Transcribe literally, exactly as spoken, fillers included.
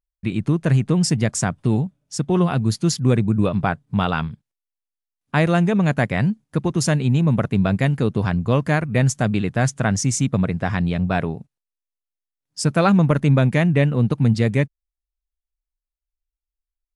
Itu terhitung sejak Sabtu, sepuluh Agustus dua ribu dua puluh empat, malam. Airlangga mengatakan, keputusan ini mempertimbangkan keutuhan Golkar dan stabilitas transisi pemerintahan yang baru. Setelah mempertimbangkan dan untuk menjaga